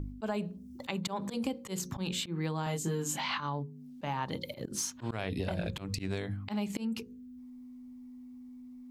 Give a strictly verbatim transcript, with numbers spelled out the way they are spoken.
But I I don't think at this point she realizes how bad it is. Right, yeah, and, I don't either. And I think